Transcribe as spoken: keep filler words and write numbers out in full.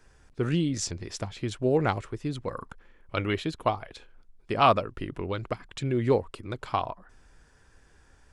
The reason is that he is worn out with his work and wishes quiet. The other people went back to New York in the car.